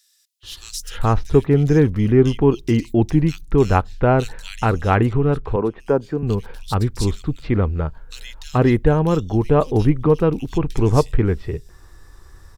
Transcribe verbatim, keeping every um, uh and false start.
স্বাস্থ্যকেন্দ্রের বিলের উপর এই অতিরিক্ত ডাক্তার আর গাড়ি ঘোড়ার খরচটার জন্য আমি প্রস্তুত ছিলাম না, আর এটা আমার গোটা অভিজ্ঞতার উপর প্রভাব ফেলেছে।